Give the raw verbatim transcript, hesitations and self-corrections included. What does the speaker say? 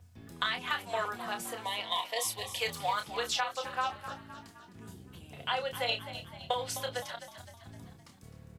I have more requests in my office when kids want with chocolate cover. I would say most of the time.